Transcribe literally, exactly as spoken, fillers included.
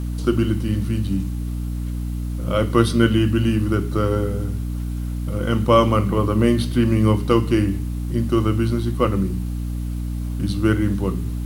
stability in Fiji. I personally believe that uh, uh, empowerment or the mainstreaming of Tauke into the business economy is very important.